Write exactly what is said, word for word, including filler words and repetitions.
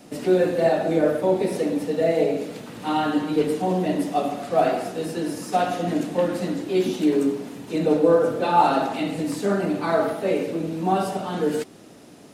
It's good that we are focusing today on the atonement of Christ. This is such an important issue in the Word of God and concerning our faith. We must understand